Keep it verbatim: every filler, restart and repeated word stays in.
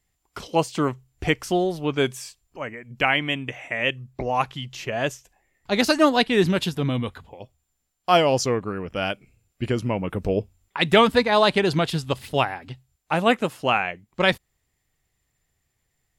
cluster of pixels with its like a diamond head, blocky chest. I guess I don't like it as much as the Momokopal. I also agree with that, because Momokopal. I don't think I like it as much as the flag. I like the flag. But I...